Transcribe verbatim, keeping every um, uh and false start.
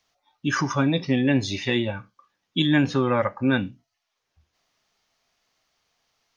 Icufanen akken llan zik aya i llan tura reqqmen.